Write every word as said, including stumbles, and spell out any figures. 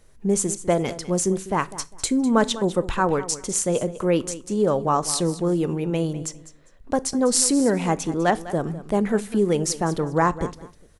Missus Bennet was in fact too much overpowered to say a great deal while Sir William remained, but no sooner had he left them than her feelings found a rapid,